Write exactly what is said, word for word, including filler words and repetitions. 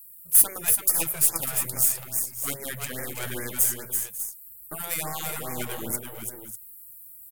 some of the toughest times on your journey, whether it's early on or whether it was